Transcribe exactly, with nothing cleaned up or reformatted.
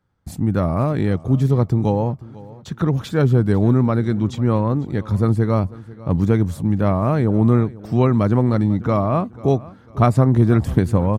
맞습니다. 예, 고지서 같은 거 체크를 확실히 하셔야 돼요. 오늘 만약에 놓치면 예, 가산세가 아, 무지하게 붙습니다. 예, 오늘 구월 마지막 날이니까 꼭 가상 계좌를 통해서